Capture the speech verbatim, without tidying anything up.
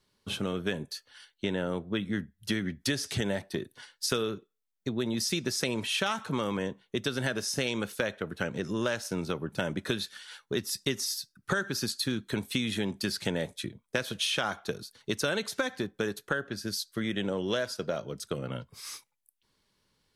event, you know, but you're, you're disconnected. So when you see the same shock moment, it doesn't have the same effect over time. It lessens over time because its its purpose is to confuse you and disconnect you. That's what shock does. It's unexpected, but its purpose is for you to know less about what's going on.